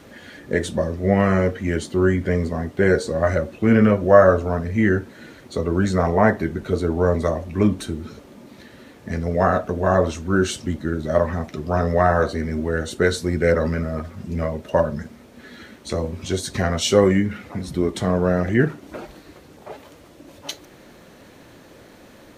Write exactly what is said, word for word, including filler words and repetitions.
Xbox One, P S three, things like that. So I have plenty enough wires running here. So the reason I liked it because it runs off Bluetooth. And the wire, the wireless rear speakers, I don't have to run wires anywhere, especially that I'm in a, you know, apartment. So just to kind of show you, let's do a turn around here.